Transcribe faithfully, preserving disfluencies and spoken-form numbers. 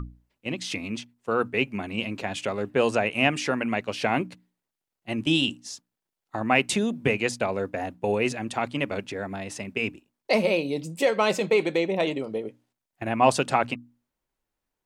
in exchange for big money and cash dollar bills. I am Sherman Michael Shunk, and these are my two biggest dollar bad boys. I'm talking about Jeremiah Saint Baby. Hey, it's Jeremiah Saint Baby, baby. How you doing, baby? And I'm also talking